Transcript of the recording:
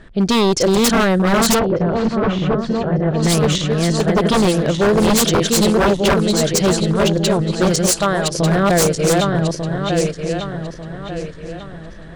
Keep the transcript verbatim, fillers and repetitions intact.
Indeed, at the time, I asked you that was I'd ever named, and at the beginning of all the mischief, two great jumps I had taken from the jump, various styles, and various styles,